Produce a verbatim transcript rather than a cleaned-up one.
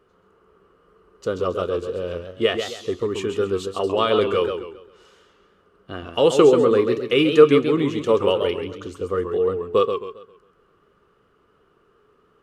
Turns out that is, uh, yes, they probably should have done this a while ago. Uh, also unrelated, A E W, we usually talk about ratings because they're very boring, but